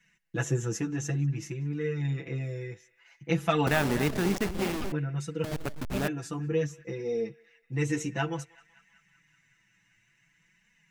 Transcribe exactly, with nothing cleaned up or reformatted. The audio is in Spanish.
La sensación de ser invisible es, es favorable. De hecho, dicen que, bueno, nosotros en particular, los hombres, eh, necesitamos